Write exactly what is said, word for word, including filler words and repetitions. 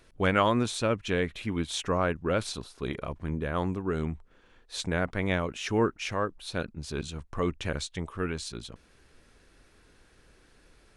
When on the subject, he would stride restlessly up and down the room, snapping out short, sharp sentences of protest and criticism.